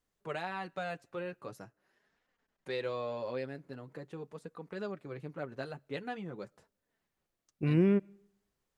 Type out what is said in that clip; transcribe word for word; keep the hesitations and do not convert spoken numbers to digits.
temporal para exponer cosas. Pero obviamente nunca he hecho poses completas porque, por ejemplo, apretar las piernas a mí me cuesta. En- Mm.